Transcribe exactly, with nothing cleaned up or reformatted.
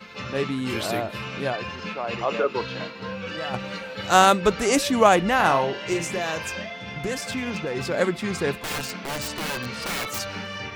Maybe, uh, yeah, just try it again. I'll double check. Yeah. Um, but the issue right now is that this Tuesday, so every Tuesday, of course, Storm sets.